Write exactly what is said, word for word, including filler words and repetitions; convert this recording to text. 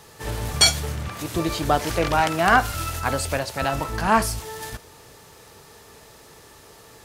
Itu di Cibatu teh banyak, ada sepeda-sepeda bekas.